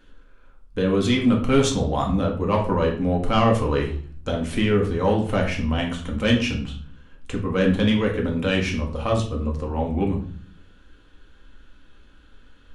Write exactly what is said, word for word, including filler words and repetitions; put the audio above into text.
There was even a personal one that would operate more powerfully than fear of the old-fashioned Manx conventions to prevent any recommendation of the husband of the wrong woman.